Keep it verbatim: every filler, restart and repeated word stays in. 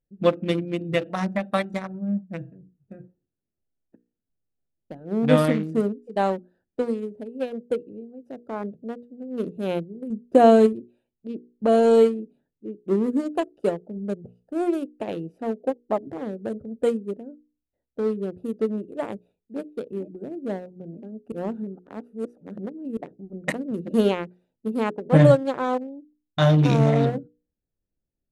Một mình mình được ba cha con chăm. Chẳng có sung Rồi. sướng gì đâu. Tôi thấy ghen tị với mấy cha con nó nó nghỉ hè nó đi chơi, đi bơi, đi đủ thứ các kiểu cùng mình cứ đi cày sâu cuốc bấm ở bên công ty gì đó. Tôi nhiều khi tôi nghĩ lại biết vậy bữa giờ mình đang kiểu hình áo phía nó như đặng mình có nghỉ hè, nghỉ hè cũng có À. lương nha ông. Ờ, nghỉ hè. Ờ.